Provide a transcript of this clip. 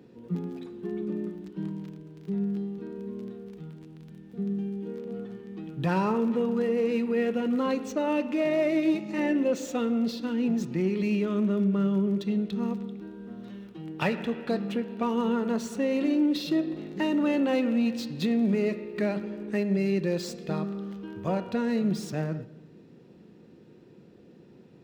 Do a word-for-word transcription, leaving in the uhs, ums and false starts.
Down the way where the nights are gay and the sun shines daily on the mountain top, I took a trip on a sailing ship, and when I reached Jamaica I made a stop, but I'm sad